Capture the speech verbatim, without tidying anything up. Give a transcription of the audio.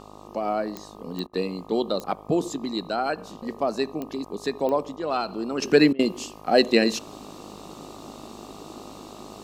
paz, onde tem toda a possibilidade de fazer com que você coloque de lado e não experimente. Aí tem a escola.